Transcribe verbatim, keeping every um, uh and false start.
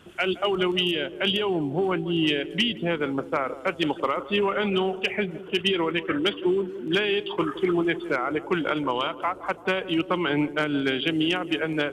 الأولوية اليوم هو اللي بيت هذا المسار الديمقراطي، وأنه كحزب كبير ولكن مسؤول لا يدخل في المنافسة على كل المواقع حتى يطمئن الجميع بأن